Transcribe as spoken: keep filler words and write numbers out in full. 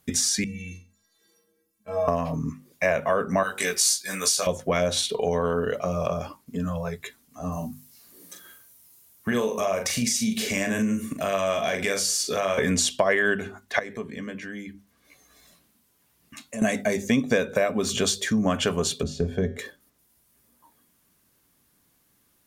see um, at art markets in the Southwest, or, uh, you know, like um, real uh, T C Cannon, uh, I guess, uh, inspired type of imagery. And I, I think that that was just too much of a specific